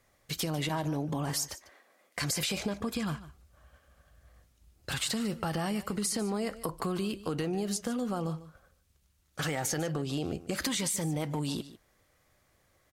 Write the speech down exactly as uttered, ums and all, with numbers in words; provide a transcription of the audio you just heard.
v těle žádnou bolest. Kam se všechna poděla? Proč to vypadá, jako by se moje okolí ode mě vzdalovalo? Ale já se nebojím. Jak to, že se nebojím?